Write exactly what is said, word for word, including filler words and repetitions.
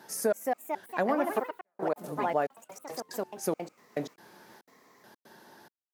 So, so, so I want to like, like so, so, and